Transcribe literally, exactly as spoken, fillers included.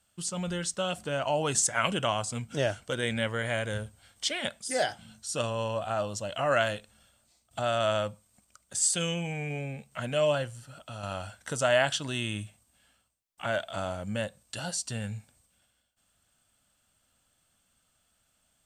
some of their stuff that always sounded awesome, yeah. but they never had a chance. Yeah. So I was like, all right, uh, soon, I know I've, uh, cause I actually, I, uh, met Dustin